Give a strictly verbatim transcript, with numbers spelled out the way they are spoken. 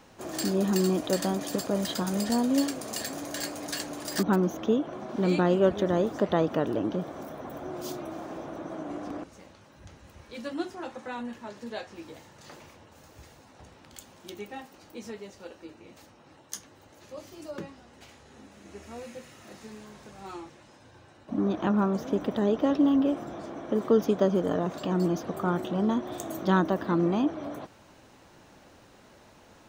ये हमने चौदह इंच के ऊपर निशान लगा लिया। अब हम इसकी लंबाई और चौड़ाई कटाई कर लेंगे। इधर ना थोड़ा कपड़ा हमने फालतू रख लिया, ये देखा, इस वजह से फर्क है। तो सी दो रहे दिखाओ इधर। हाँ, अब हम इसकी कटाई कर लेंगे। बिल्कुल सीधा सीधा रख के हमने इसको काट लेना है जहाँ तक हमने